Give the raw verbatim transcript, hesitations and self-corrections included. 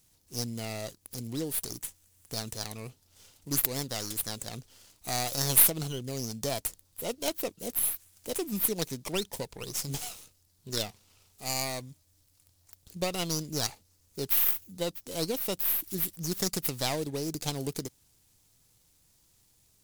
in uh, in real estate downtown, or at least land values downtown, uh, and has seven hundred million dollars in debt. That that's a, that's that doesn't seem like a great corporation. yeah, um, but I mean, yeah, it's that. I guess that's. Is, do you think it's a valid way to kind of look at it?